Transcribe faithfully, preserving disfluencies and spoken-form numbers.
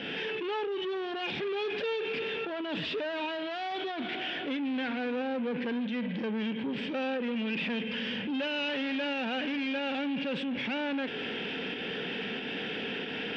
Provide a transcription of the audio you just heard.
نرجو رحمتك ونخشى عذابك إن عذابك الجد بالكفار ملحق. لا إله إلا أنت سبحانك.